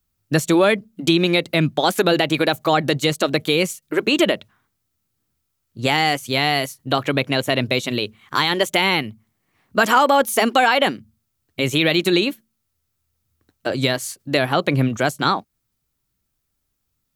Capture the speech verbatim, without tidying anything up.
The steward, deeming it impossible that he could have caught the gist of the case, repeated it. Yes, yes, Doctor Bicknell said impatiently. I understand. But how about Semper Idem? Is he ready to leave? Uh, yes, they're helping him dress now.